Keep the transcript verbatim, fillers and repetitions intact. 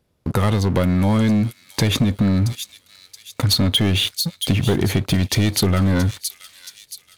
Gerade so bei neuen Techniken kannst du natürlich dich über Effektivität, solange